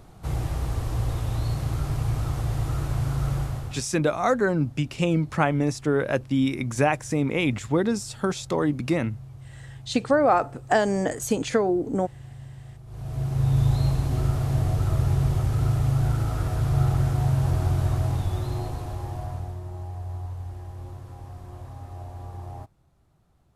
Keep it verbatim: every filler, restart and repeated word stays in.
Jacinda Ardern became prime minister at the exact same age. Where does her story begin? She grew up in central North.